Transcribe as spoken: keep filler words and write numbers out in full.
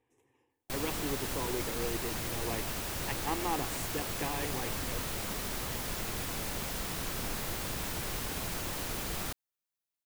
I wrestled with this all week, I really did, you know, like, I, I'm not a step guy, like, you know,